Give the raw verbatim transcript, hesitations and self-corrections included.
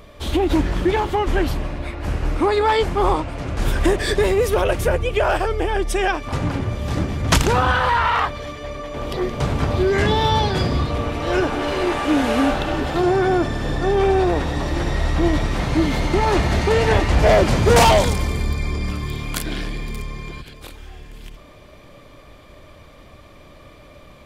We got phone, please. Who are you waiting for? It's bare like sådan, I gør ham her til jer.